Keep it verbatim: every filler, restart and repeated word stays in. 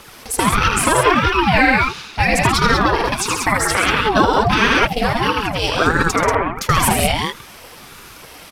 So, so your first time. It's your first time. Okay, if you don't have to. Try it.